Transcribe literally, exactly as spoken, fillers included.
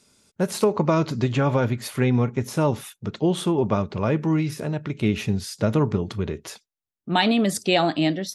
Let's talk about the JavaFX framework itself, but also about the libraries and applications that are built with it. My name is Gail Anderson.